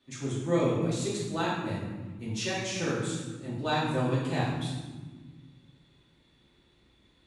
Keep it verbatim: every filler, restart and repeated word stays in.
which was rowed by six black men in checked shirts and black velvet caps.